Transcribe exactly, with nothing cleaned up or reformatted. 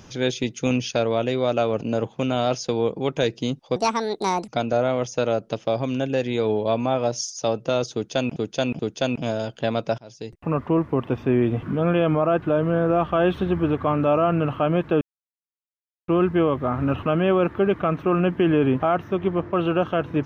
راشي چون ښاروالۍ والا ور نرخونه هر څه وټاکي خو بیا هم دکانداران ورسره تفاهم نه لري او هماغه سودا سوچن سوچن سوچن قیمته خرڅوي. نو ټول پورته شوي دي. نن امارات لامل دا خواهش چې په دکانداران نرخامې ته ټول په وکړه نرخامې ورکړي کنټرول نه پی لري. هر څوک په خپل ځړه خرڅي.